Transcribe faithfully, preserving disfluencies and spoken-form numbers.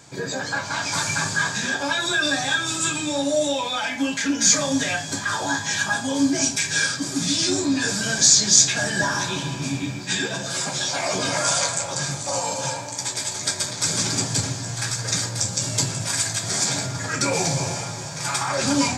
I will have them all. I will control their power. I will make universes collide. No, I will